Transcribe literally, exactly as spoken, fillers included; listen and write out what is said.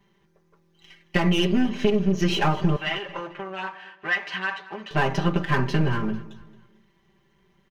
Daneben finden sich auch Novell, Opera, Red Hat und weitere bekannte Namen.